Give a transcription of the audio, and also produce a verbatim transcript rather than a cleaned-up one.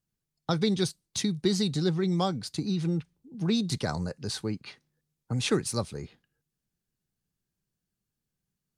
I've been just too busy delivering mugs to even read Galnet this week. I'm sure it's lovely.